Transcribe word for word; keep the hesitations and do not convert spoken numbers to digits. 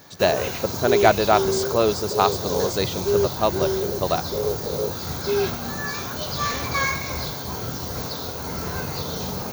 day, but the Pentagon did not disclose his hospitalization to the public until that.